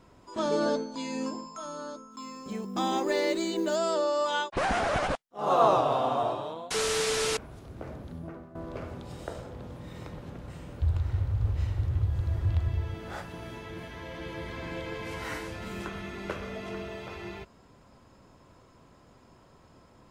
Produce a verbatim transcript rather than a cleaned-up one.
Fuck you. You already know. Aww.